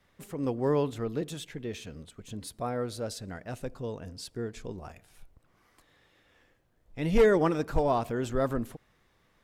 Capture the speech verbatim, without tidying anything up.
from the world's religious traditions, which inspires us in our ethical and spiritual life. And here, one of the co-authors, Reverend